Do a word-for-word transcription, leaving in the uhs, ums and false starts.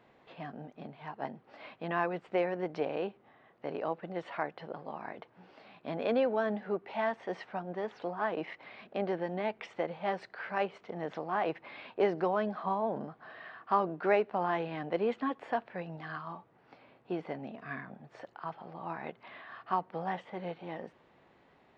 him in heaven. You know, I was there the day that he opened his heart to the Lord. And anyone who passes from this life into the next that has Christ in his life is going home. How grateful I am that he's not suffering now. He's in the arms of the Lord. How blessed it is